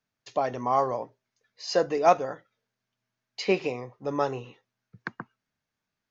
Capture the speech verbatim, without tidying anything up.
"By tomorrow," said the other, taking the money.